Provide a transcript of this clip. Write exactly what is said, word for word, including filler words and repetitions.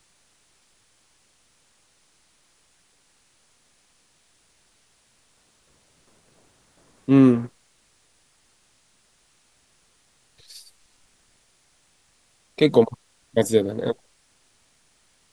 うん。結構、やつだね。